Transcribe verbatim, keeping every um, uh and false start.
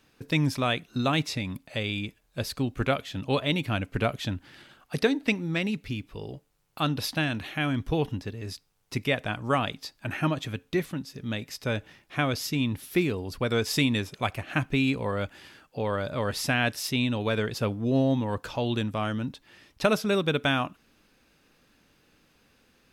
Things like lighting a, a school production or any kind of production, I don't think many people understand how important it is to get that right and how much of a difference it makes to how a scene feels, whether a scene is like a happy or a or a, or a sad scene, or whether it's a warm or a cold environment. Tell us a little bit about